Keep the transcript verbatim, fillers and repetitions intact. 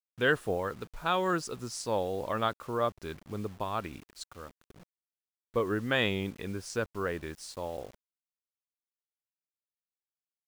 Therefore, the powers of the soul are not corrupted when the body is corrupted, but remain in the separated soul.